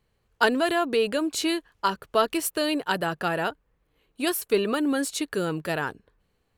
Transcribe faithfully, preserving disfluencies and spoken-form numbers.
انورا بیگم چھِ اکھ پاکستٲنۍ اداکارہ یۄس فلمَن منٛز چھِ کٲم کران۔